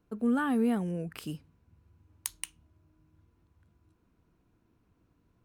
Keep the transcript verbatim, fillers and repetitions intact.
Ìṣẹ́gun láàárín àwọn òkè